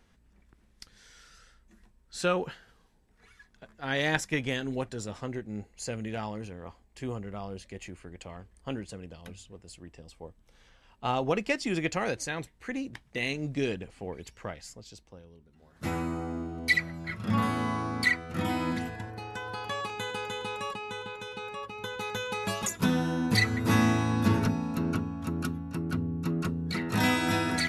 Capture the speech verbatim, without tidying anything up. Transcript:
So I ask again, what does one hundred seventy dollars or two hundred dollars get you for a guitar? one hundred seventy dollars is what this retails for. Uh, what it gets you is a guitar that sounds pretty dang good for its price. Let's just play a little bit more.